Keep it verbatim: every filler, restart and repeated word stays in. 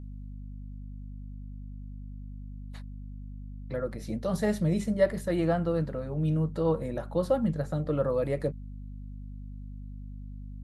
Claro que sí. Entonces me dicen ya que está llegando dentro de un minuto eh, las cosas. Mientras tanto, le rogaría que